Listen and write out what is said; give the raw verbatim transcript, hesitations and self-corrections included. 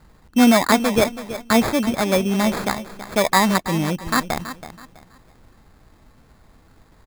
No, no, I forget. I should be a lady nice guy, so I'll have to marry Papa.